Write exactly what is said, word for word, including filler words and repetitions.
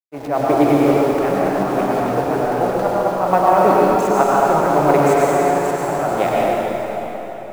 Jampi ini dilakukan pertama kali saat akan memeriksa